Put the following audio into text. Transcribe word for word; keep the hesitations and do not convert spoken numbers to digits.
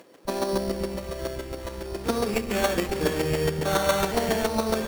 तू ही प्यार करता है मुझे।